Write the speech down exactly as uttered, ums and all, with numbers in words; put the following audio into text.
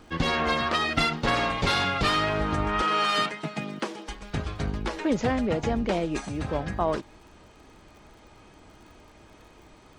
歡迎收聽 Viu 之音嘅粵語廣播。